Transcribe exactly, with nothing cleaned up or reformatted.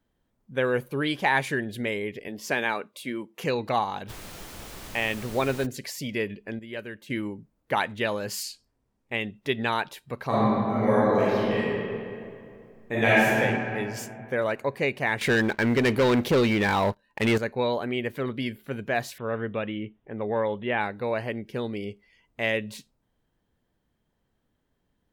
there were three Casherns made and sent out to kill God. And one of them succeeded, and the other two got jealous and did not become more like he did. And that's the thing, is they're like, okay, Cashern, I'm gonna go and kill you now. And he's like, well, I mean, if it'll be for the best for everybody in the world, yeah, go ahead and kill me. And